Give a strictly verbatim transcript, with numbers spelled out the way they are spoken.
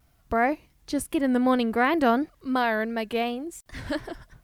Bro, just getting the morning grind on. Myron McGaines.